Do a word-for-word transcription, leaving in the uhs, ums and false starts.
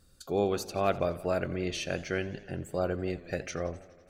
Score was tied by Vladimir Shadrin and Vladimir Petrov.